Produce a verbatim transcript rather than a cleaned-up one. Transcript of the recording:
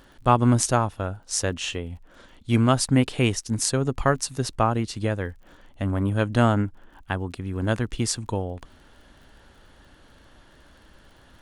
"Baba Mustapha," said she, "you must make haste and sew the parts of this body together, and when you have done, I will give you another piece of gold."